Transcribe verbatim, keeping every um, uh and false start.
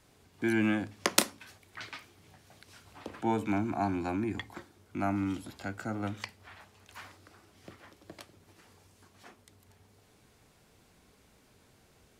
ürünü bozmanın anlamı yok. Namlumuzu takalım.